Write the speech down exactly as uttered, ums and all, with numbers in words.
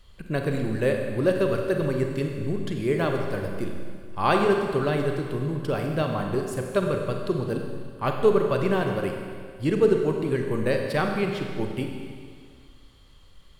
நகரில் உள்ள உலக வர்த்தக மையத்தின் நூற்று ஏழாவது தளத்தில் ஆயிரத்து தொள்ளாயிரத்து தொண்ணூற்று ஐந்தாம் ஆண்டு செப்டம்பர் பத்து முதல் அக்டோபர் பதினாறு வரை இருபது போட்டிகள் கொண்ட சாம்பியன்ஷிப் போட்டி